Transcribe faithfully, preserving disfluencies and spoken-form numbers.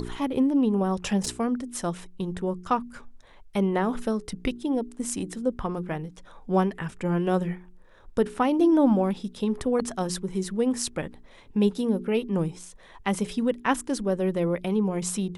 had in the meanwhile transformed itself into a cock, and now fell to picking up the seeds of the pomegranate, one after another. But finding no more, he came towards us with his wings spread, making a great noise, as if he would ask us whether there were any more seed.